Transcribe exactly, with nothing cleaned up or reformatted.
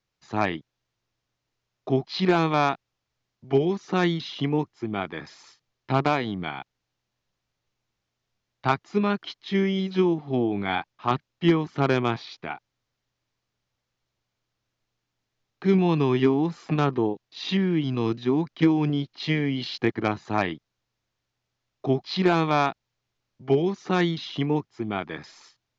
さい。こちらは防災下妻です。ただいま竜巻注意情報が発表されました。雲の様子など周囲の状況に注意してください。こちらは防災下妻です。